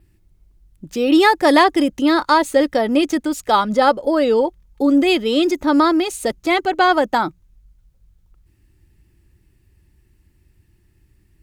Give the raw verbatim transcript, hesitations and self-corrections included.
जेह्ड़ियां कलाकृतियां हासल करने च तुस कामयाब होए ओ, उं'दे रेंज थमां में सच्चैं प्रभावत आं।